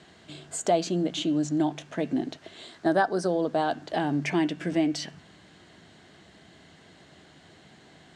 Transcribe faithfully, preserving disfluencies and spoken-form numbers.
stating that she was not pregnant. Now, that was all about um, trying to prevent